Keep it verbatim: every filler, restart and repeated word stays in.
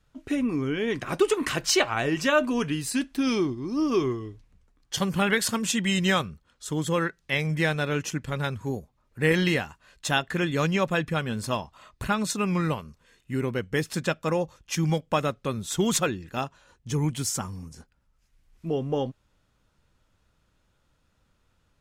팽을 나도 좀 같이 알자고, 리스트. 천팔백삼십이 년 소설 앵디아나를 출판한 후 렐리아, 자크를 연이어 발표하면서 프랑스는 물론 유럽의 베스트 작가로 주목받았던 소설가 조르주 상드. 뭐 뭐